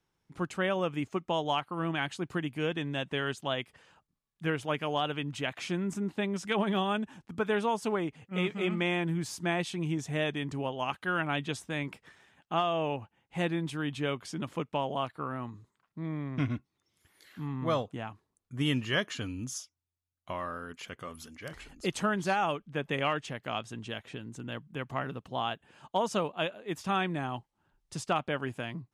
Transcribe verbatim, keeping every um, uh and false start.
portrayal of the football locker room actually pretty good in that there's like there's like a lot of injections and things going on, but there's also a, mm-hmm. a, a man who's smashing his head into a locker, and I just think, oh, head injury jokes in a football locker room. Mm. mm, well, yeah, the injections are Chekhov's injections. It turns out that they are Chekhov's injections, and they're they're part of the plot. Also, uh, it's time now to stop everything.